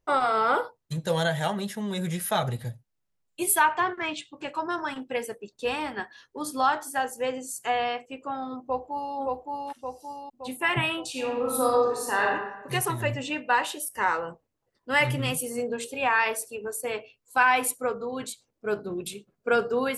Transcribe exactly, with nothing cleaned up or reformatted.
Ah, Então era realmente um erro de fábrica. exatamente, porque como é uma empresa pequena, os lotes às vezes é, ficam um pouco, pouco, pouco diferente uns dos outros, sabe? Porque são Entendo. feitos de baixa escala. Não é que nem Uhum. esses industriais que você faz, produz, produz, produz